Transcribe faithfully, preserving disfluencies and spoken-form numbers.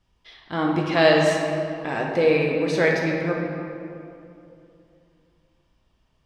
um, because uh, they were starting to be per-